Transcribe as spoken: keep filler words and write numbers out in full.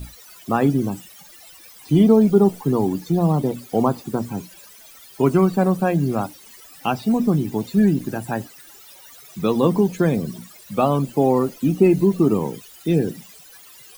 参ります。黄色いブロックの内側でお待ちください。ご乗車の際には、足元にご注意ください。The local train bound for Ikebukuro is